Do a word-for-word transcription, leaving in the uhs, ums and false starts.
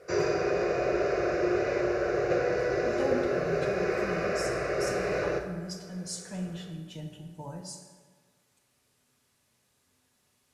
Gentle voice.